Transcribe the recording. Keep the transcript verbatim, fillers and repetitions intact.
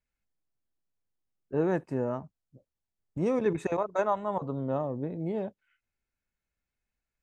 Evet ya. Niye öyle bir şey var? Ben anlamadım ya abi. Niye?